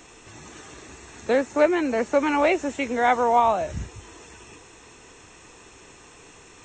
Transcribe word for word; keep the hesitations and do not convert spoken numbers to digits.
They're swimming. They're swimming away so she can grab her wallet.